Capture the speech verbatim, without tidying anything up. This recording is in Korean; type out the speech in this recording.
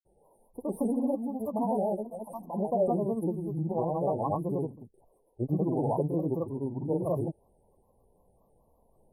왕